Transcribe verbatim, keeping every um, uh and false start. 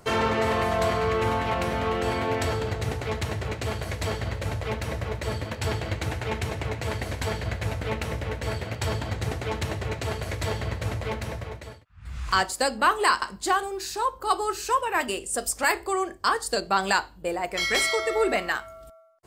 आज तक बांगला जानून सब खबर सबार आगे सब्सक्राइब करुन आज तक बांगला बेल आइकन प्रेस करते भूलबेन ना।